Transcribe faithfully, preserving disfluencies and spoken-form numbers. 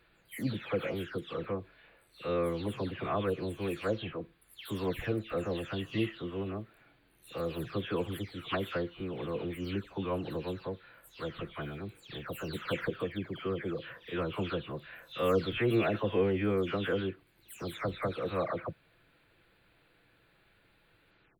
übelst fett angeguckt, Alter. Äh, muss noch ein bisschen arbeiten und so. Ich weiß nicht, ob du sowas kennst, Alter. Wahrscheinlich nicht so, ne? Äh, sonst kannst du auch ein richtiges Mic leisten oder irgendwie ein Mix-Programm oder sonst was. Weißt du, was ich meine, ne? Ich hab dann nicht fett auf YouTube gehört, egal, egal, kommt gleich noch. Äh, deswegen einfach äh, hier, ganz ehrlich, ganz, ganz, ganz, Alter, Alter.